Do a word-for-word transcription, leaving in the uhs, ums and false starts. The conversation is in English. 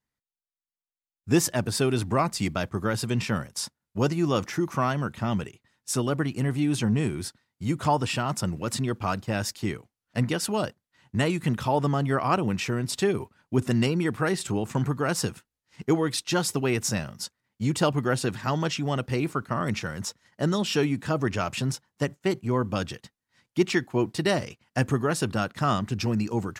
This episode is brought to you by Progressive Insurance. Whether you love true crime or comedy, celebrity interviews or news, you call the shots on what's in your podcast queue. And guess what? Now you can call them on your auto insurance too with the Name Your Price tool from Progressive. It works just the way it sounds. You tell Progressive how much you want to pay for car insurance, and they'll show you coverage options that fit your budget. Get your quote today at progressive dot com to join the over